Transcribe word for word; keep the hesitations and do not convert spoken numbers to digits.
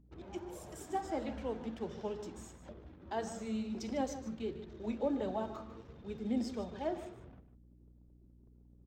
It's, it's just a little bit of politics. As the Engineers Brigade, we only work with the Ministry of Health,